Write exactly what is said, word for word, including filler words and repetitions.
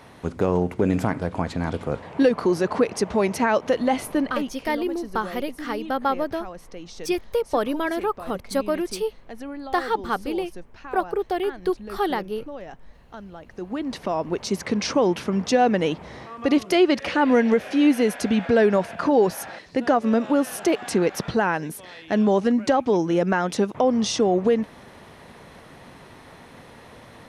with gold when in fact they're quite inadequate. Locals are quick to point out that less than eight kilometers away खाइबा बाबद जेते परिमाणर खर्च करूछि ताहा भाबिले प्रकृतरे दुख लागे. Unlike the wind farm, which is controlled from Germany. But if David Cameron refuses to be blown off course, the government will stick to its plans and more than double the amount of onshore wind.